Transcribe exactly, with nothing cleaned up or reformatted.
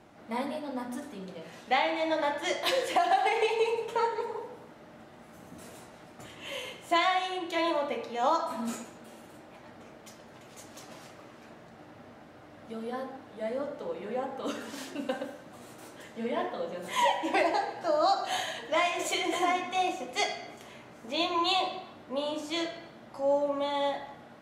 来年の夏って意味だよ。来年の夏サインキャにも適用。よややよとよやとよやとじゃないよやと来週再提出。人民民主公明